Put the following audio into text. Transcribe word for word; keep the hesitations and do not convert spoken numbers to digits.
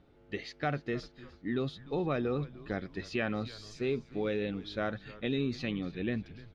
Descartes, los óvalos cartesianos se pueden usar en el diseño de lentes.